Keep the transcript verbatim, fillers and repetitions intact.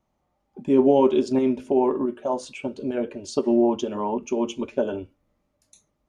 The award is named for recalcitrant American Civil War general George McClellan.